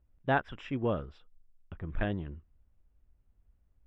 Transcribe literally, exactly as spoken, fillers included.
That's what she was, a companion.